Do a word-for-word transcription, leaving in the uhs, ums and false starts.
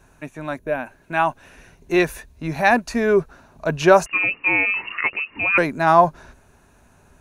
anything like that. Now, if you had to adjust right now,